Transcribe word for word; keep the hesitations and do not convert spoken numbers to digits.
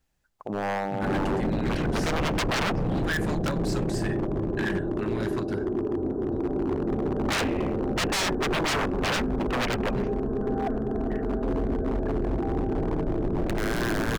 Como... Aqui tem muita opção. Não vai faltar opção pra você. É, não vai faltar.